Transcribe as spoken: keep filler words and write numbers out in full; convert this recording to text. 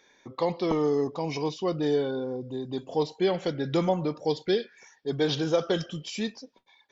Quand, euh, quand je reçois des, euh, des, des prospects, en fait, des demandes de prospects, eh ben, je les appelle tout de suite